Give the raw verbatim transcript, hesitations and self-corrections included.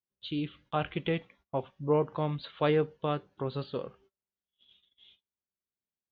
chief architect of Broadcom's FirePath processor.